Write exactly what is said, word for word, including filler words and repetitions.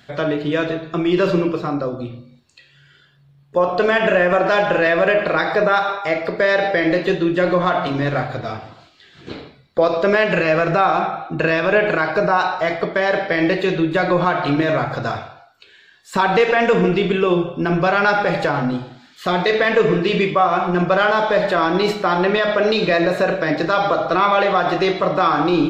ਤਾਂ ਲਿਖੀ ਆ ਤੇ ਉਮੀਦ ਆ ਤੁਹਾਨੂੰ ਪਸੰਦ ਆਊਗੀ। ਪੁੱਤ ਮੈਂ ਡਰਾइवर ਦਾ ਡਰਾइवर ट्रक ਦਾ एक पैर पिंड च दूजा गुवाहाटी में रखदा। पुत मैं ड्राइवर दा ड्राइवर ट्रक दा एक पैर पिंड च दूजा गुवाहाटी में रखदा। साडे पिंड हुंदी बिलो नंबरां ना पहचाननी। साडे पिंड हुंदी बीबा नंबरां ना पहचाननी। सतानवे पन्नी गैल सरपंच दा बत्तरां वाले वज दे प्रधान नी।